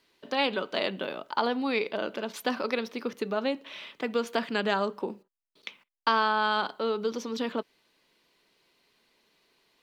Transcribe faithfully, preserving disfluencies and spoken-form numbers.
to je jedno, to je jedno, jo. Ale můj teda vztah, o kterém se teď chci bavit, tak byl vztah na dálku. A byl to samozřejmě chlap,